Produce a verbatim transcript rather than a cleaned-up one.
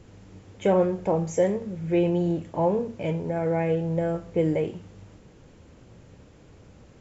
John Thomson Remy Ong and Naraina Pillai